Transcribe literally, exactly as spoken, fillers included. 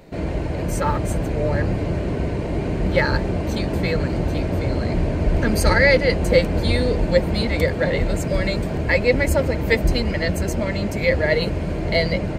and socks. It's warm. Yeah, cute feeling, cute feeling. I'm sorry I didn't take you with me to get ready this morning. I gave myself like fifteen minutes this morning to get ready, and